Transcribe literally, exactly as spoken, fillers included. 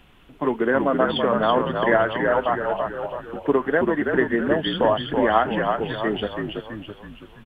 o Programa Nacional de Triagem Neonatal. O programa ele prevê não só a triagem, ou seja,